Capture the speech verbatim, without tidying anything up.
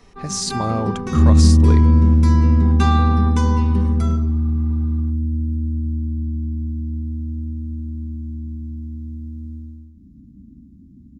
has smiled crossly.